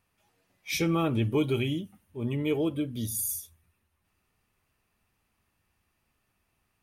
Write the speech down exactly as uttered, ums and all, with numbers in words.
Chemin des Bauderies au numéro deux BIS